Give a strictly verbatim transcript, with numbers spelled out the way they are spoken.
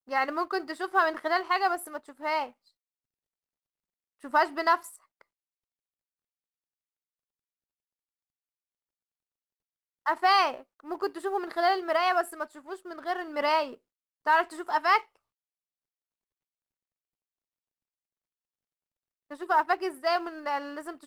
يعني ممكن تشوفها من خلال حاجة بس ما تشوفهاش، تشوفهاش بنفسك. قفاك ممكن تشوفه من خلال المراية بس ما تشوفوش من غير المراية. تعرف تشوف قفاك؟ تشوف قفاك ازاي؟ من لازم